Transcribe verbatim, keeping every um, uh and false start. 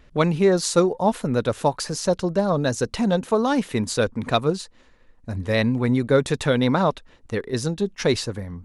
One hears so often that a fox has settled down as a tenant for life in certain covers, and then when you go to turn him out, there isn't a trace of him.